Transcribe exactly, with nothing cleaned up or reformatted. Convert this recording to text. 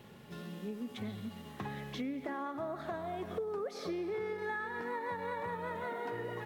一站，直到海枯石烂。